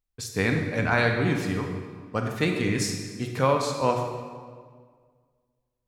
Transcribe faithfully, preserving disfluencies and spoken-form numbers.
Stan, and I agree with you. But the thing is, because of